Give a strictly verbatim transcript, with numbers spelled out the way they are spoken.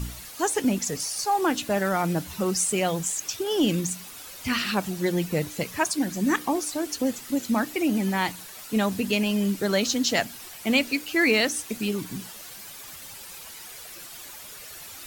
Plus, it makes it so much better on the post-sales teams to have really good fit customers. And that all starts with, with marketing in that, you know, beginning relationship. And if you're curious, if you